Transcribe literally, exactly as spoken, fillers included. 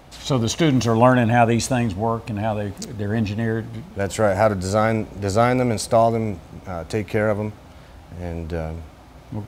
So the students are learning how these things work and how they, they're engineered? That's right, how to design, design them, install them, uh, take care of them. And um,